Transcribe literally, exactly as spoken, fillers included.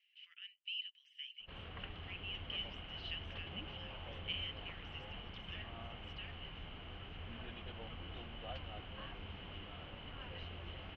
For unbeatable savings, premium gifts to show-stopping clothes, and irresistible desserts, start with...